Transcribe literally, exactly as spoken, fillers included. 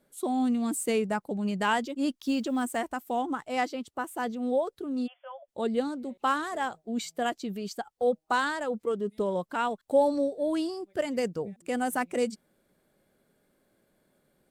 sonho, um anseio da comunidade e que, de uma certa forma, é a gente passar de um outro nível, olhando para o extrativista ou para o produtor local como o empreendedor, porque nós acreditamos